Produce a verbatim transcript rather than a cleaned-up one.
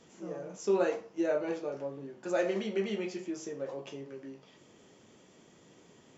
ya so like ya marriage is not important to you cause like maybe maybe it makes you feel safe like okay maybe